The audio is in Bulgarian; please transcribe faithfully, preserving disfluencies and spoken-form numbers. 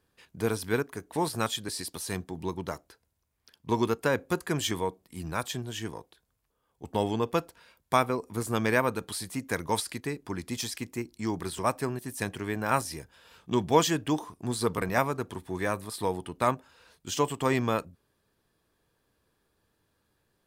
да разберат какво значи да си спасен по благодат. Благодата е път към живот и начин на живот. Отново на път, Павел възнамерява да посети търговските, политическите и образователните центрове на Азия, но Божия дух му забранява да проповядва словото там, защото той има